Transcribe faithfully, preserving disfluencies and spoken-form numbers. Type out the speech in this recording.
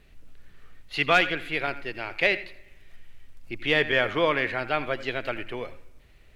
Si bas qu'ils firent une enquête, et puis un jour, les gendarmes vont dire à lui toi.